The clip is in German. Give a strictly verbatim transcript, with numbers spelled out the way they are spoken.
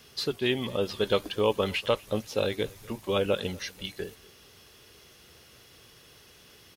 Außerdem als Redakteur beim Stadtanzeiger Dudweiler im Spiegel.